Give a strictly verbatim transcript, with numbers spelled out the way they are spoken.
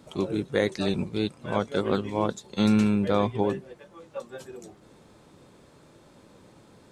to be battling with whatever was in the hole.